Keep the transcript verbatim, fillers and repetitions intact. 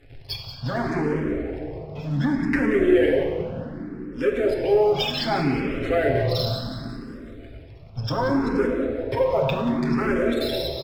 Therefore, on this coming year, let us all shun violence. Those that propagate violence